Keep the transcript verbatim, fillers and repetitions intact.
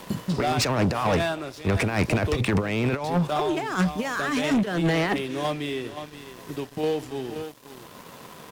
You sound like Dolly. You know, can I can I pick your brain at all? Oh yeah, yeah, I have done that.